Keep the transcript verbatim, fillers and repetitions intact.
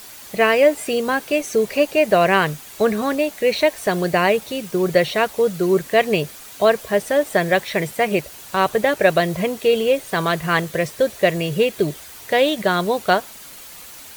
रायलसीमा के सूखे के दौरान, उन्होंने कृषक समुदाय की दुर्दशा को दूर करने और फसल संरक्षण सहित आपदा प्रबंधन के लिए समाधान प्रस्तुत करने हेतु कई गाँवों का